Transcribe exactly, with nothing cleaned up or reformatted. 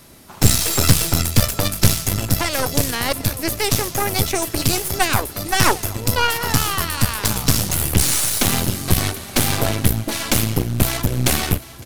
Hello, good night. The station point and show begins now. Now! Now!